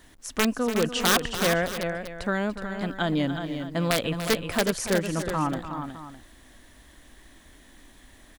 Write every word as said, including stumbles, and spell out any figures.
Sprinkle with chopped carrot, turnip, and onion, and lay a thick cut of sturgeon upon it.